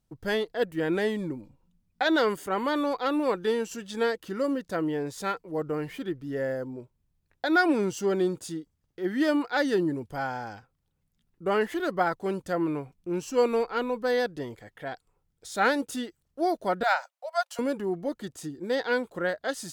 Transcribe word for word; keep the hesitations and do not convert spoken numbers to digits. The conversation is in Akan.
pɛn aduanan enum. Ɛna mframa no anoɔden nso gyina kilomita mmiɛnsa wɔ dɔnhwere biara mu. Ɛnam nsuo no nti, ewiem ayɛ nwunu paa. Dɔnhwere baako ntam no, nsuo no ano bɛyɛ den kakra. Saa nti, wokɔda a, wobɛtumi de wo bokiti ne ankorɛ asisi